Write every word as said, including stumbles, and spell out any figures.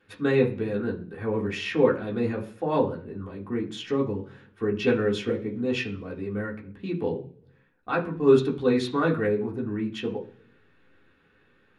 It may have been, and however short I may have fallen in my great struggle for a generous recognition by the American people, I propose to place my grave within reach of